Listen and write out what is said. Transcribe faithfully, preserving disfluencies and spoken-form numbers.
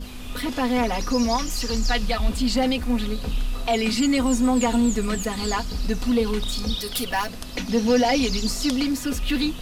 Préparée à la commande sur une pâte garantie jamais congelée. Elle est généreusement garnie de mozzarella, de poulet rôti, de kebab, de volaille et d'une sublime sauce curry.